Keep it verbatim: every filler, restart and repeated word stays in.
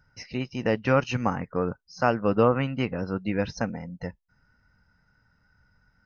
scritti da George Michael, salvo dove indicato diversamente.